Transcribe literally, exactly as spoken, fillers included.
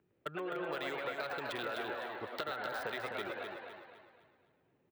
కర్నూలు మరియు ప్రకాశం జిల్లాలు ఉత్తరాన సరిహద్దులు.